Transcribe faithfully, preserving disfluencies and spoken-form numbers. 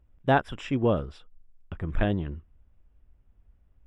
That's what she was, a companion.